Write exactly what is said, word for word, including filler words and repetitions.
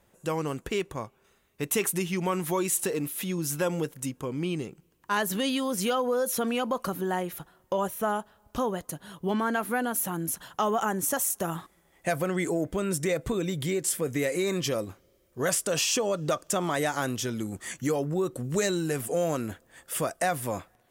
down on paper. It takes the human voice to infuse them with deeper meaning. As we use your words from your book of life, author, poet, woman of Renaissance, our ancestor. Heaven reopens their pearly gates for their angel. Rest assured, Doctor Maya Angelou, your work will live on forever.